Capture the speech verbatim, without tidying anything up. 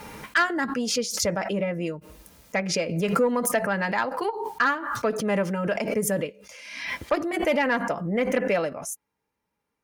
a napíšeš třeba i review. Takže děkuju moc takhle na dálku a pojďme rovnou do epizody. Pojďme teda na to, netrpělivost.